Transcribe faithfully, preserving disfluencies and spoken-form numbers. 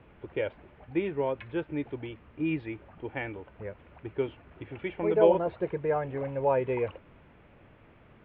to cast. These rods just need to be easy to handle. Yeah. Because if you fish from we the boat... We don't want to stick it behind you in the way, do you?